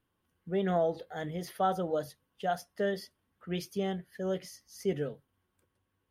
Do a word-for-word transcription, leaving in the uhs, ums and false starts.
Reinhold and his father was Justus Christian Felix Seidel.